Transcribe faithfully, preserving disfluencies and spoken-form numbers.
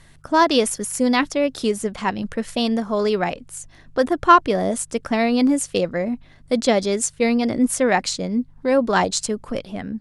Claudius was soon after accused of having profaned the holy rites, but the populace declaring in his favor, the judges, fearing an insurrection, were obliged to acquit him.